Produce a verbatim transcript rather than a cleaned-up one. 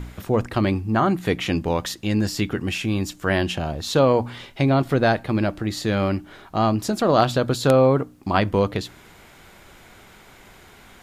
forthcoming nonfiction books in the Secret Machines franchise. So hang on for that, coming up pretty soon. Um, since our last episode, my book has